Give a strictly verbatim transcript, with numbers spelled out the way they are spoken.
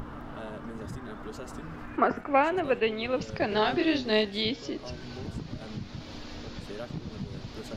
Москва, Новоданиловская набережная, десять.